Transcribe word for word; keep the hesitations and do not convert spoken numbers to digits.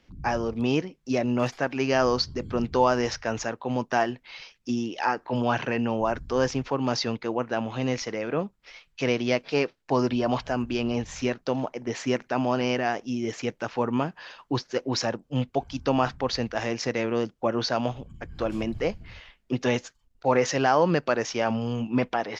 a dormir y a no estar ligados de pronto a descansar como tal y a como a renovar toda esa información que guardamos en el cerebro, creería que podríamos también en cierto, mo- de cierta manera y de cierta forma usted- usar un poquito más porcentaje del cerebro del cual usamos actualmente. Entonces, por ese lado me parecía, mu- me parece